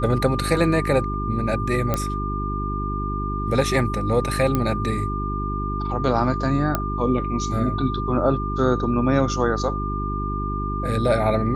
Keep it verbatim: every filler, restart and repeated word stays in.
طب انت متخيل ان هي كانت من قد ايه مثلا؟ بلاش امتى، اللي هو تخيل من قد ايه. الحرب العالمية التانية، أقول لك مثلا آه. ممكن تكون ألف وتمنمية وشوية، صح؟ آه لا، على